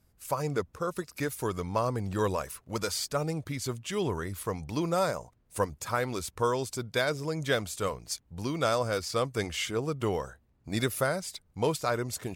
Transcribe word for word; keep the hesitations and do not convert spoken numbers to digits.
Find the perfect gift for the mom in your life with a stunning piece of jewelry from Blue Nile. From timeless pearls to dazzling gemstones, Blue Nile has something she'll adore. Need it fast? Most items can